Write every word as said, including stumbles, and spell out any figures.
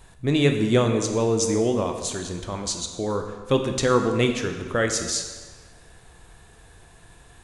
Many of the young as well as the old officers in Thomas's corps felt the terrible nature of the crisis.